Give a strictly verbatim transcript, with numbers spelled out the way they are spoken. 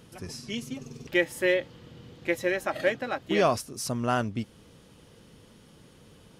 this. Que se, que se desafecta la tierra. We ask that some land be